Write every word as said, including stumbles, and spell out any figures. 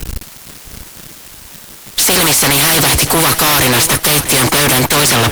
Silmissäni häivähti kuva Kaarilasta keittiön pöydän toisella